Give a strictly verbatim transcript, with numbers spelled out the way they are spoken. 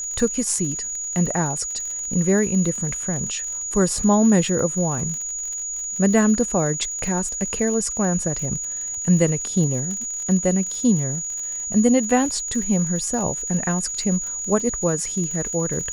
took his seat, and asked, in very indifferent French, for a small measure of wine. Madame Defarge cast a careless glance at him, and then a keener, and then a keener, and then advanced to him herself, and asked him what it was he had ordered.